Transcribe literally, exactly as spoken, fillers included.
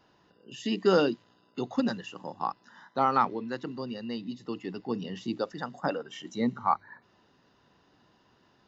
是一个有困难的时候哈。当然了，我们在这么多年内一直都觉得过年是一个非常快乐的时间哈。